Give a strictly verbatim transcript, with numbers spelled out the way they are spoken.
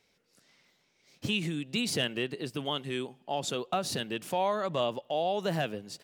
He who descended is the one who also ascended far above all the heavens,